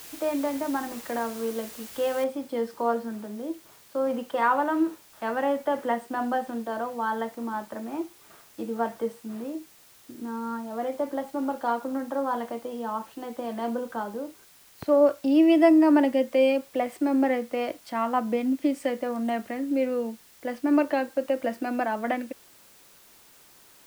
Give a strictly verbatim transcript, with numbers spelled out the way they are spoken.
అంటే ఏంటంటే మనం ఇక్కడ వీళ్ళకి కేవైసీ చేసుకోవాల్సి ఉంటుంది. సో ఇది కేవలం ఎవరైతే ప్లస్ మెంబర్స్ ఉంటారో వాళ్ళకి మాత్రమే ఇది వర్తిస్తుంది. ఎవరైతే ప్లస్ మెంబర్ కాకుండా ఉంటారో వాళ్ళకైతే ఈ ఆప్షన్ అయితే ఎనేబుల్ కాదు. సో ఈ విధంగా మనకైతే ప్లస్ మెంబర్ అయితే చాలా బెనిఫిట్స్ అయితే ఉన్నాయి ఫ్రెండ్స్. మీరు ప్లస్ మెంబర్ కాకపోతే ప్లస్ మెంబర్ అవ్వడానికి